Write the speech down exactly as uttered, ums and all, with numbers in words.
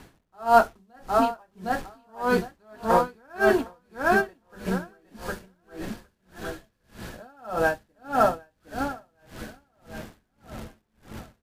Uh, let's see if I can, let's see if I can, good, good, good, oh, that's, oh, that's, oh, that's, oh, that's,